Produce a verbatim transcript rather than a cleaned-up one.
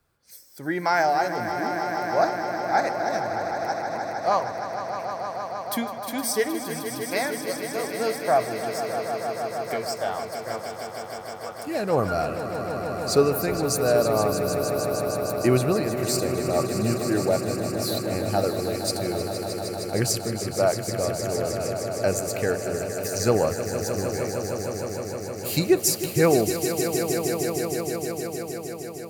Three Mile Island. What? I, I, I, oh. Two, two cities in Japan? Those probably just uh, ghost towns. Yeah, I know about it. So the thing was that um, it was really interesting about nuclear weapons and how that relates to, I guess this brings me back to Godzilla as this character, Zilla. He gets killed.